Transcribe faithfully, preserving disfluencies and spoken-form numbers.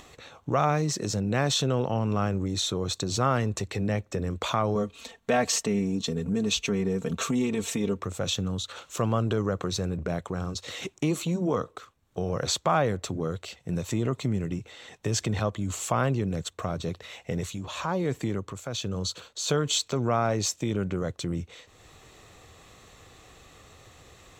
Rise is a national online resource designed to connect and empower backstage and administrative and creative theater professionals from underrepresented backgrounds. If you work or aspire to work in the theater community, this can help you find your next project. And if you hire theater professionals, search the Rise Theater Directory